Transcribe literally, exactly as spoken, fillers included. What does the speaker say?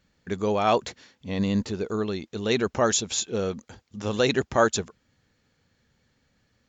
to go out and into the early later parts of uh, the later parts of